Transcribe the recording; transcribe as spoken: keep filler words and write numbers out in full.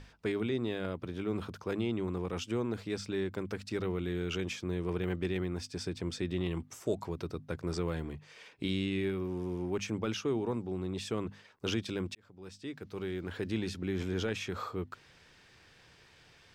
появление определенных отклонений у новорожденных, если контактировали женщины во время беременности с этим соединением, ПФОК вот этот так называемый. И очень большой урон был нанесен жителям тех областей, которые находились в близлежащих к